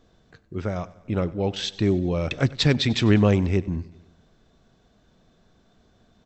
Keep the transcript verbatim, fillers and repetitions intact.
without, you know, while still uh, attempting to remain hidden.